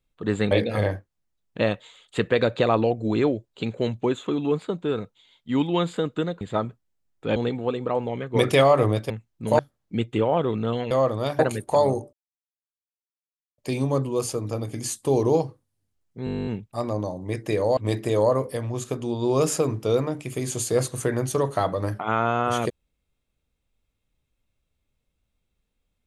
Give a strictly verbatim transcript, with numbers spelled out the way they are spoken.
por Aí, exemplo. é. É, você pega aquela Logo Eu, quem compôs foi o Luan Santana. E o Luan Santana, quem sabe? Eu não lembro, vou lembrar o nome agora. Meteoro, Meteoro. Hum, Não é Qual Meteoro? Não. Meteoro, não é? Qual, Era que- Meteoro. qual tem uma do Lua Santana que ele estourou? Hum, Ah, não, não. Meteoro. Meteoro é música do Luan Santana que fez sucesso com o Fernando Sorocaba, né? Acho ah, que